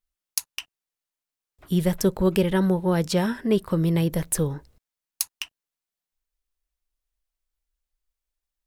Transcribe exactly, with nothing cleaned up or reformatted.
Ithatũ kuongerera mũgwanja nĩ ikũmi na ithatũ.